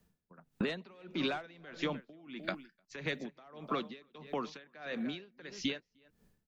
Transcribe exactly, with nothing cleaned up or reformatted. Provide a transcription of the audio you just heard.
Dentro del pilar de inversión pública se ejecutaron proyectos por cerca de mil trescientos